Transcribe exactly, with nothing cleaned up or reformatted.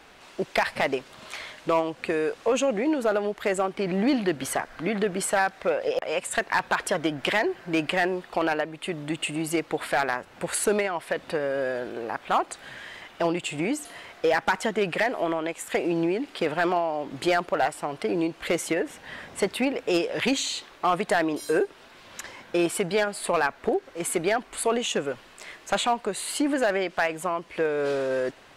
ou carcadée. Donc euh, aujourd'hui, nous allons vous présenter l'huile de bissap. L'huile de bissap est extraite à partir des graines, des graines qu'on a l'habitude d'utiliser pour faire la, pour semer en fait euh, la plante, et on l'utilise. Et à partir des graines, on en extrait une huile qui est vraiment bien pour la santé, une huile précieuse. Cette huile est riche en vitamine E et c'est bien sur la peau et c'est bien sur les cheveux. Sachant que si vous avez par exemple euh,